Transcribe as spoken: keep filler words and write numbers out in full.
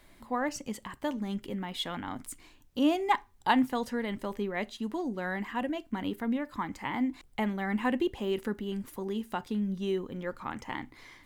course is at the link in my show notes. In Unfiltered and Filthy Rich, you will learn how to make money from your content and learn how to be paid for being fully fucking you in your content.